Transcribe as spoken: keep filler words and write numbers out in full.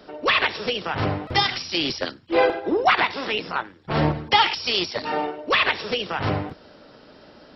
Rabbit fever. Duck season. Rabbit season. Duck season. Rabbit fever.